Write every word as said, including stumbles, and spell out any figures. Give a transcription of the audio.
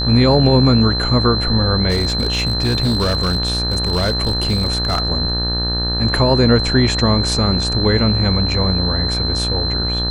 When the old woman recovered from her amazement, she did him reverence as the rightful king of Scotland, and called in her three strong sons to wait on him and join the ranks of his soldiers.